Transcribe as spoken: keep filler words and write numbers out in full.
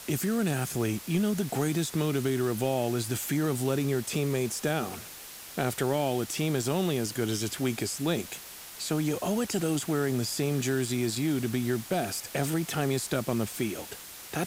If you're an athlete, you know the greatest motivator of all is the fear of letting your teammates down. After all, a team is only as good as its weakest link. So you owe it to those wearing the same jersey as you to be your best every time you step on the field. That